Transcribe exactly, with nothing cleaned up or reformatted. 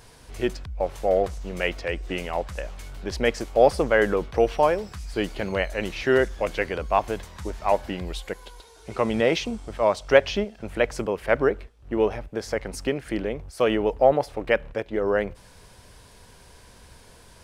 hit or fall you may take being out there. This makes it also very low profile, so you can wear any shirt or jacket above it without being restricted. In combination with our stretchy and flexible fabric, you will have this second skin feeling, so you will almost forget that you're wearing